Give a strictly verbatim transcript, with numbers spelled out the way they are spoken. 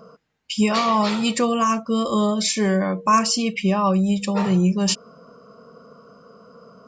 皮奥伊州拉戈阿是巴西皮奥伊州的一个市镇。